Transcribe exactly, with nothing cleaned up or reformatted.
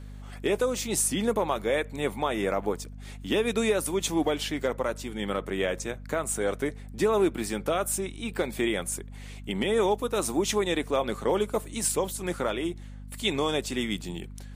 Это очень сильно помогает мне в моей работе. Я веду и озвучиваю большие корпоративные мероприятия, концерты, деловые презентации и конференции. Имею опыт озвучивания рекламных роликов и собственных ролей в кино и на телевидении.